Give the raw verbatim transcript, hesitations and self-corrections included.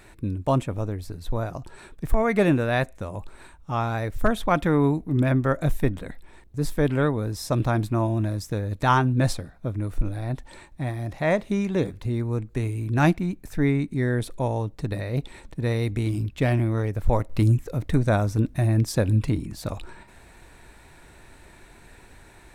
and a bunch of others as well. Before we get into that, though, I first want to remember a fiddler. This fiddler was sometimes known as the Don Messer of Newfoundland, and had he lived, he would be ninety-three years old today, today being January the fourteenth of two thousand seventeen. So